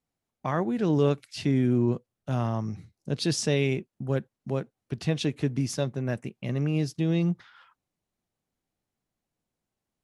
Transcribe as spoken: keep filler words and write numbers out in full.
are we to look to, um, let's just say what, what potentially could be something that the enemy is doing?